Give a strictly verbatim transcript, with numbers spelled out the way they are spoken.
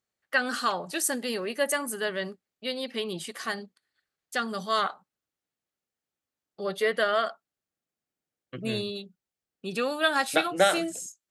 刚好就身边有一个这样子的人愿意陪你去看，这样的话，我觉得嗯哼。你你就让他去那咯，那先